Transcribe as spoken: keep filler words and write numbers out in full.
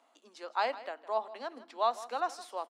Injil air dan roh dengan menjual segala sesuatu.